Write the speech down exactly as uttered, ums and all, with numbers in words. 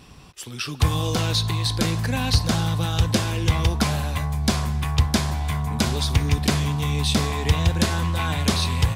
Слышу голос из прекрасного далека, голос в утренней серебряной росе.